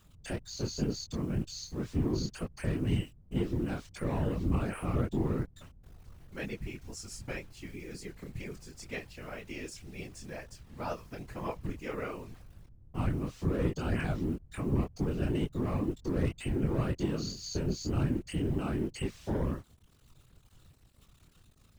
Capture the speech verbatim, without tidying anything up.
Texas Instruments refused to pay me, even after all of my hard work. Many people suspect you use your computer to get your ideas from the internet, rather than come up with your own. I'm afraid I haven't come up with any groundbreaking new ideas since nineteen ninety-four.